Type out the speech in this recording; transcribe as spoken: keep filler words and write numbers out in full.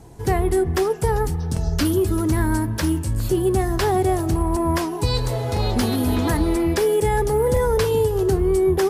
కడుపుట నీవు నాకిచ్చిన వరము నీ మందిరములో నేనుండు